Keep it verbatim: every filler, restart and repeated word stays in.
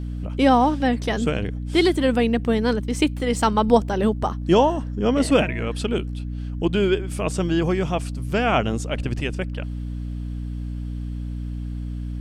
Ja, verkligen. Så är det ju. Det är lite det du var inne på innan, att vi sitter i samma båt allihopa. Ja, ja men så är det ju, absolut. Och du, fasen, vi har ju haft världens aktivitetevecka.